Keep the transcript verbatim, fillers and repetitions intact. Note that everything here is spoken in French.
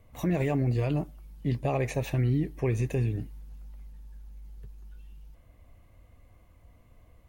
Première Guerre mondiale, il part avec sa famille pour les États-Unis.